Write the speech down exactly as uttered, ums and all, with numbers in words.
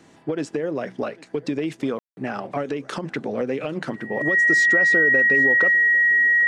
What is their life like? What do they feel now? Are they comfortable? Are they uncomfortable? What's the stressor that they woke up